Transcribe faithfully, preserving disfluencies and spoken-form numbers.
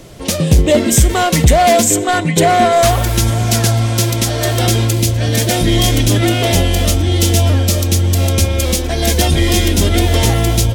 Baby, suma mi jo, suma mi jo.